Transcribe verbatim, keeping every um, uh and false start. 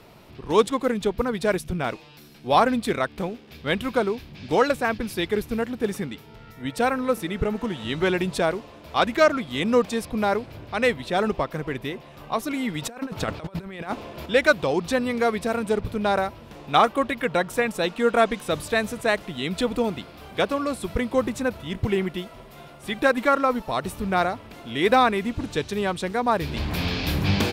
రోజుకొకరిని చొప్పున విచారిస్తున్నారు. వారి నుంచి రక్తం, వెంట్రుకలు, గోళ్ల శాంపిల్స్ సేకరిస్తున్నట్లు తెలిసింది. విచారణలో సినీ ప్రముఖులు ఏం వెల్లడించారు, అధికారులు ఏం నోట్ చేసుకున్నారు అనే విషయాలను పక్కన పెడితే అసలు ఈ విచారణ చట్టబద్ధమేనా లేక దౌర్జన్యంగా విచారణ జరుపుతున్నారా? Narcotic drugs and సైకియోట్రాపిక్ substances act ఏం చెబుతోంది? గతంలో సుప్రీంకోర్టు ఇచ్చిన తీర్పులేమిటి? సిట్ అధికారులు అవి పాటిస్తున్నారా లేదా అనేది ఇప్పుడు చర్చనీయాంశంగా మారింది.